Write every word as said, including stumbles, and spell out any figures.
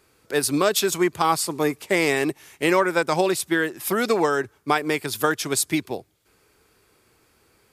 as much as we possibly can in order that the Holy Spirit, through the word, might make us virtuous people.